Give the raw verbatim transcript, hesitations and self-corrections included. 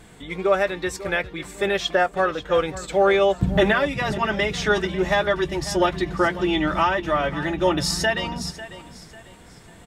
You can go ahead and disconnect. We finished that part of the coding tutorial. And now you guys want to make sure that you have everything selected correctly in your iDrive. You're going to go into Settings,